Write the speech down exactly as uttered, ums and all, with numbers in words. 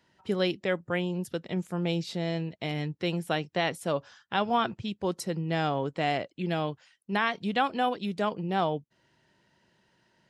populate their brains with information and things like that. So I want people to know that, you know, not, you don't know what you don't know.